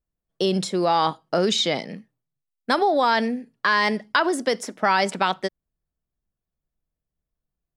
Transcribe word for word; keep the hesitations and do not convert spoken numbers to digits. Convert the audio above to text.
into our ocean. Number one, and I was a bit surprised about this,